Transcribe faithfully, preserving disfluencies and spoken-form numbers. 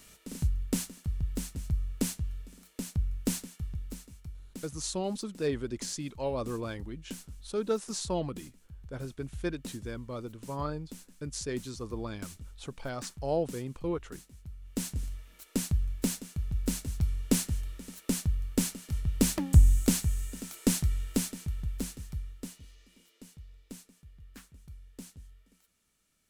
As the Psalms of David exceed all other language, so does the psalmody that has been fitted to them by the divines and sages of the land surpass all vain poetry.